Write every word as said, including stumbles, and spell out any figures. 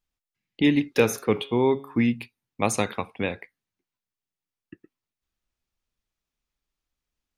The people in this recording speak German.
Hier liegt das Coteau Cuik Wasserkraftwerk.